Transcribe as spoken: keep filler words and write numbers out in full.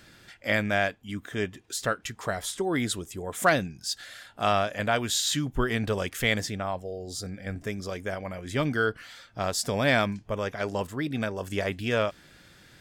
and that you could start to craft stories with your friends. Uh, and I was super into like fantasy novels and, and things like that when I was younger, uh, still am, but like I loved reading. I loved the idea